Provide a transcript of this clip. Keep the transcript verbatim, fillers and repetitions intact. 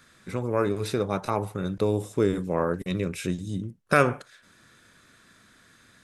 女生会玩游戏的话，大部分人都会玩《岩顶之弈》，但